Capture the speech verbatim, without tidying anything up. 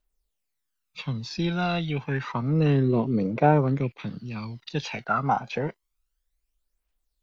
陳師奶要去粉嶺樂明街搵個朋友一齊打麻雀